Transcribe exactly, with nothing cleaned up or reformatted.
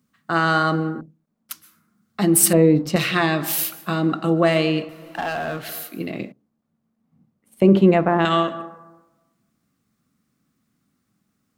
Um, and so to have um, a way of, you know, thinking about